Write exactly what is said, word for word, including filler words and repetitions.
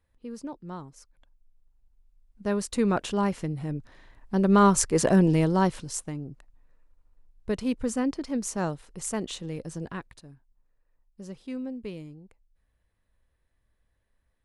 He was not masked. There was too much life in him, and a mask is only a lifeless thing. But he presented himself essentially as an actor, as a human being